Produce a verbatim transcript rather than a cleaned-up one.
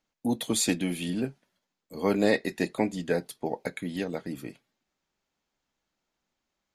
Outre ces deux villes, Renaix était candidate pour accueillir l'arrivée.